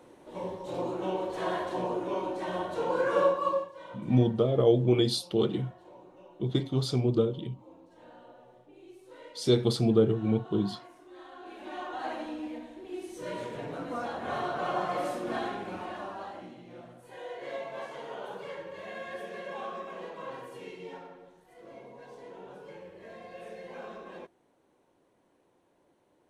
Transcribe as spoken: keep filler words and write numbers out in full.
Mudar algo na história. O que que você mudaria? Se é que você mudaria alguma coisa.